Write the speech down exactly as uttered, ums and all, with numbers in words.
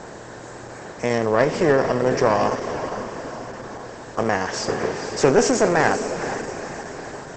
And right here, I'm going to draw a mass. So this is a map